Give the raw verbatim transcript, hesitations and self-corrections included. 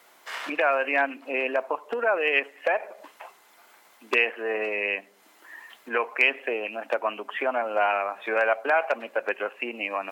Mira, Adrián, eh, la postura de C E P desde lo que es eh, nuestra conducción en la ciudad de La Plata, Mirta Petrosini y bueno,